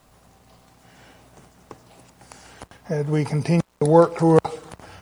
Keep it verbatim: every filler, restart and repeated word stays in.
as we continue to work toward